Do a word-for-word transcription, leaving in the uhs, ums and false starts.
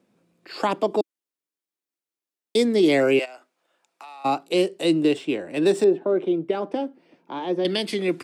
tropical in the area uh, in, in this year. And this is Hurricane Delta. Uh, as I mentioned in